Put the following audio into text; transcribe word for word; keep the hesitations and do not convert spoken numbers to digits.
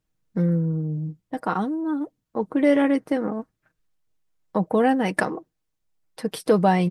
うん。だからあんま遅れられても怒らないかも。時と場合に